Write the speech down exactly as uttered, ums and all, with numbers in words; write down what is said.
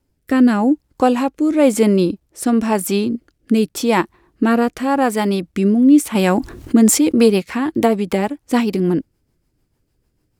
कानाव क'ल्हापुर रायजोनि सम्भाजी नैथिआ माराठा राजानि बिमुंनि सायाव मोनसे बेरेखा दाबिदार जाहैदोंमोन।